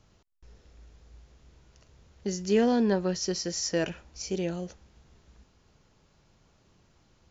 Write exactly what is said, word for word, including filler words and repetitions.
сделано в ссср сериал